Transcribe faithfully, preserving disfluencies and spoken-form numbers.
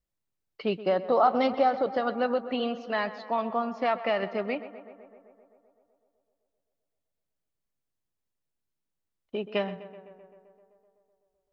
ठीक है, तो आपने क्या सोचा, मतलब वो तीन स्नैक्स कौन कौन से आप कह रहे थे अभी? ठीक है।